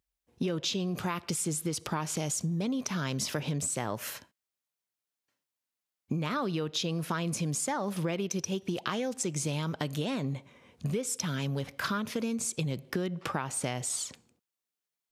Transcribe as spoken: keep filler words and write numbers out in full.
Youqing practices this process many times for himself. Now Youqing finds himself ready to take the I E L T S exam again, this time with confidence in a good process.